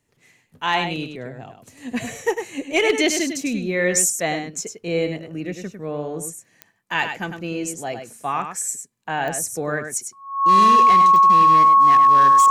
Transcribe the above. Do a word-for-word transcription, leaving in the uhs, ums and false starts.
I need your help. In addition to years spent in leadership roles at companies like Fox uh, Sports, E! Entertainment Networks,